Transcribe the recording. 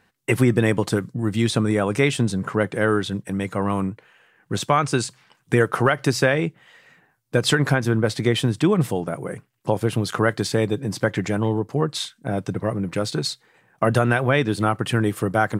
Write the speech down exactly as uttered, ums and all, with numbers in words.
if we had been able to review some of the allegations and correct errors and, and make our own responses, they are correct to say that certain kinds of investigations do unfold that way. Paul Fishman was correct to say that Inspector General reports at the Department of Justice are done that way. There's an opportunity for a back and